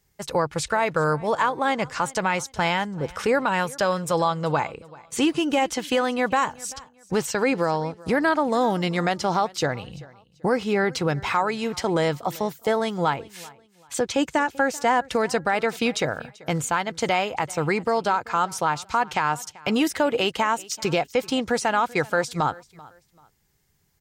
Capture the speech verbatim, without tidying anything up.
or prescriber will outline a customized plan with clear milestones along the way, so you can get to feeling your best. With Cerebral, you're not alone in your mental health journey. We're here to empower you to live a fulfilling life. So take that first step towards a brighter future and sign up today at Cerebral.com slash podcast and use code ACAST to get fifteen percent off your first month.